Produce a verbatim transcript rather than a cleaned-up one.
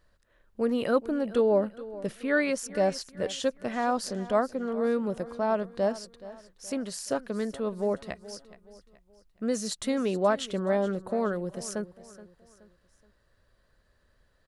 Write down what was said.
When he opened the door, the furious gust that shook the house and darkened the room with a cloud of dust seemed to suck him into a vortex. Missus Toomey watched him round the corner with a sense.